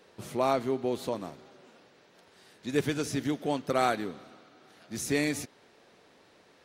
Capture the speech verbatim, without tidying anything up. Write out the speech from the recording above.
Flávio Bolsonaro. De Defesa Civil, contrário. De Ciência